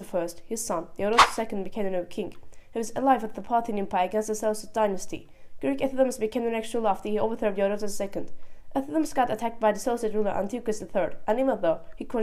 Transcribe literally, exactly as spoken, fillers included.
the First, his son. Theodosius the Second became the new king. He was alive at the Parthian Empire against the Seleucid dynasty. Greek Euthydemus became the next ruler after he overthrew Theodosius the Second. Euthydemus got attacked by the Seleucid ruler Antiochus the Third, and even though he